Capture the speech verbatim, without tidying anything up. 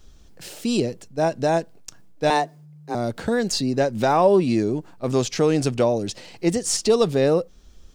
fiat, that that that uh, currency, that value of those trillions of dollars, is it still avail-